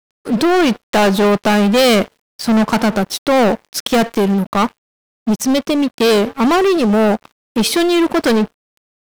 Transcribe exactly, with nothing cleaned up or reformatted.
どういった状態でその方たちと付き合っているのか見つめてみて、あまりにも一緒にいることに